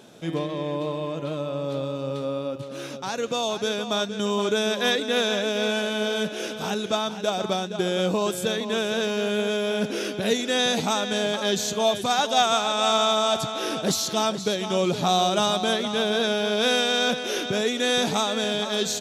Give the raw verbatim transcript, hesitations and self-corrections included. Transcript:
میبارد. ارباب من نور عینه، قلبم در بند حسینه، بین همه عشق و فقط عشقم بین الحرمینه، بین همه عشق